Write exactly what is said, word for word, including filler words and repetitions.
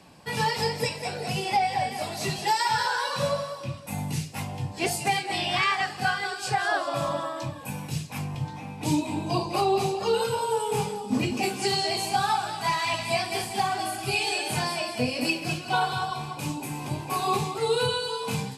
Baby, come on.